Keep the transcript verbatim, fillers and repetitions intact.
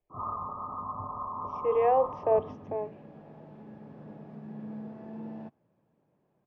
сериал царство